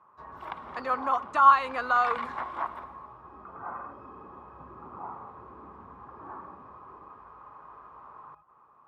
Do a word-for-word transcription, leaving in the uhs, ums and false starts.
And you're not dying alone.